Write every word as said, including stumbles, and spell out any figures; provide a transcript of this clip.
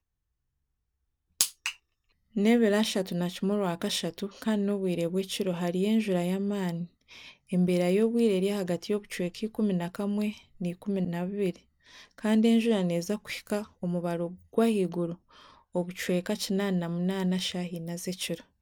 N'ebiro ashatu na kimwe rwakashatu kandi n'obwire bw'ekiro hariyo enjura y'amaani. Embeera y'obwire eri ahagati y'obucweka ikumi na kamwe n'ikumi na bubiri kandi enjura neeza kuhika omubaro gw'ahaiguru obucweka kinaana na munaana shaaha ina z'ekiro.